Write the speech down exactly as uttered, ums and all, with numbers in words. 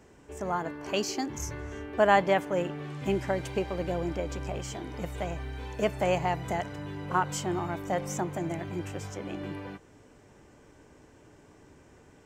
It's a lot of patience, but I definitely encourage people to go into education if they, if they have that option or if that's something they're interested in.